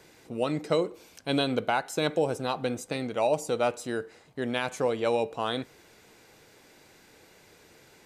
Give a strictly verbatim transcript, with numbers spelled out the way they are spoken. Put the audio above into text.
one coat, and then the back sample has not been stained at all, so that's your, your natural yellow pine.